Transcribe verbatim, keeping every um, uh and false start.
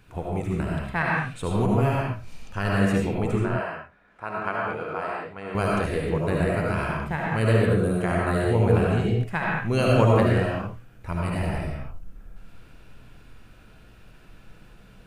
หกมิถุนายนสมมุติว่าภายในสิบหกมิถุนายนท่านพักเผลอไปไม่ว่าจะเหตุผลใดๆก็ตามไม่ได้ดำเนินการในช่วงเวลานี้เมื่อพ้นไปแล้วทำไม่ได้